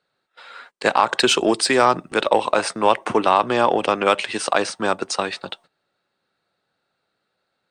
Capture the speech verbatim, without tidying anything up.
Der Arktische Ozean wird auch als Nordpolarmeer oder Nördliches Eismeer bezeichnet.